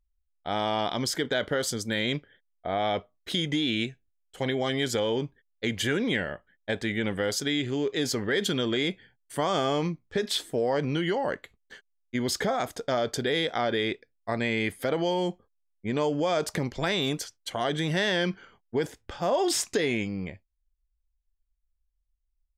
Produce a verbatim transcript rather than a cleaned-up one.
Uh, I'm gonna skip that person's name. Uh, P D, twenty-one years old, a junior at the university who is originally from Pittsford, New York. He was cuffed uh, today at a, on a federal, you know what, complaint charging him with posting